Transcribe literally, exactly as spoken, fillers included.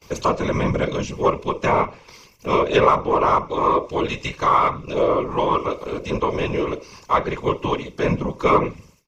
statele membre își vor putea elabora politica lor din domeniul agriculturii, pentru că